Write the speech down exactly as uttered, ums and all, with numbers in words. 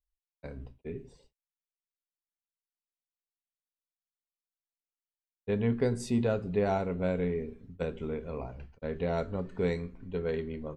and this. Then you can see that they are very badly aligned, right? They are not going the way we want